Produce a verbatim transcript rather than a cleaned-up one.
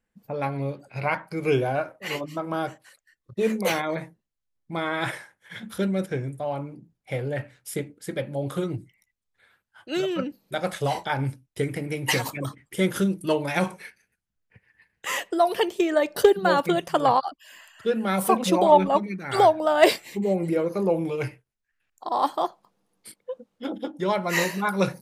พลัง รักเหลือล้นมาก ๆ ขึ้นมาเว้ย มา ขึ้นมาถึงตอนเห็นเลย สิบ สิบเอ็ดโมงครึ่ง อืแล้วก็ ม แล้วก็ทะเลาะกัน เถียง ๆ ๆ เถียงกัน เที่ยงครึ่งลงแล้ว ลงทันทีเลย ขึ้นมาเพื่อทะเลาะ ขึ้นมาเพื่อ สอง ทะ ชั่วโมง เลาะ แล้ว แล้วก็มาด่า ลงเลย ชั่วโมงเดียวแล้วก็ลงเลย อ๋อ ยอดมนุษย์มากเลย